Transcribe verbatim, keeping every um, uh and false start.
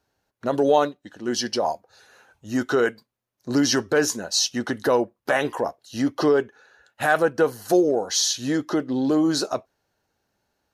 Number one, you could lose your job. You could lose your business. You could go bankrupt. You could have a divorce. You could lose a